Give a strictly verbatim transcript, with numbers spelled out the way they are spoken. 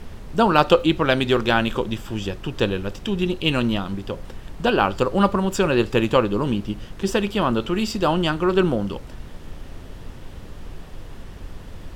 Da un lato i problemi di organico diffusi a tutte le latitudini e in ogni ambito, dall'altro una promozione del territorio Dolomiti che sta richiamando turisti da ogni angolo del mondo.